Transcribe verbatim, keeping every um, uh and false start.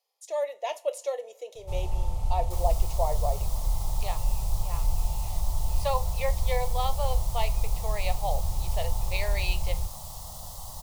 started, that's what started me thinking maybe I would like to try writing. Yeah, yeah. So your your love of, like, Victoria Holt, you said it's very different.